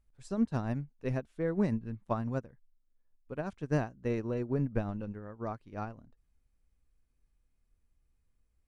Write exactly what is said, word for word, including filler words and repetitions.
For some time they had fair wind and fine weather, but after that they lay windbound under a rocky island.